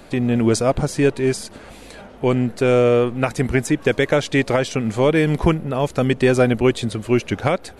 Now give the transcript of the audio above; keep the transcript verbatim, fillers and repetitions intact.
die in den U S A passiert ist. Und äh, nach dem Prinzip, der Bäcker steht drei Stunden vor dem Kunden auf, damit der seine Brötchen zum Frühstück hat.